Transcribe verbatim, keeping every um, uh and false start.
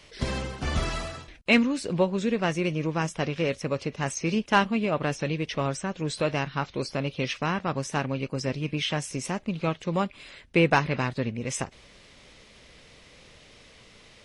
امروز با حضور وزیر نیرو و از طریق ارتباط تصویری طرح‌های آبرسانی به چهارصد روستا در هفت استان کشور و با سرمایه‌گذاری بیش از سیصد میلیارد تومان به بهره برداری می‌رسد.